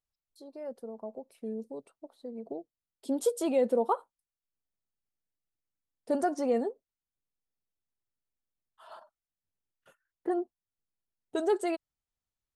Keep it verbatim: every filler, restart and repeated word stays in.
찌개에 들어가고 길고 초록색이고 김치찌개에 들어가? 된장찌개는? 된, 된장찌개